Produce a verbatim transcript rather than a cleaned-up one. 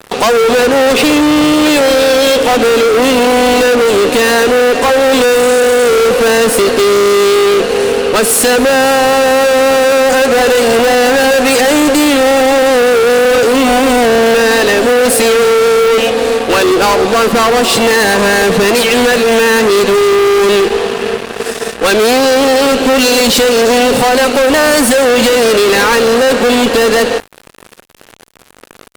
قوم نوح من قبل إنهم كانوا قوما فاسقين والسماء بنيناها بأيد وإنا لموسعون والأرض فرشناها فنعم الماهدون ومن كل شيء خلقنا زوجين لعلكم تذكرون